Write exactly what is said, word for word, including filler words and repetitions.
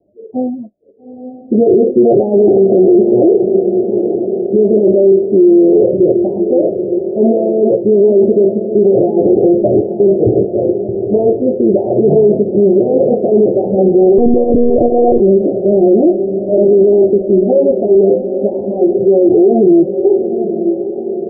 You're utilizing information. You're going to go to your process, and then you're going to go to utilizing information. Once you see that, you're going to see one assignment that has your name on it, and you're going to see one assignment that has your name.